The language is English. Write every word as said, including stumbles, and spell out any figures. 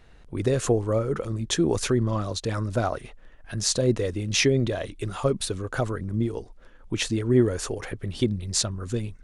We therefore rode only two or three miles down the valley, and stayed there the ensuing day in hopes of recovering the mule, which the arriero thought had been hidden in some ravine.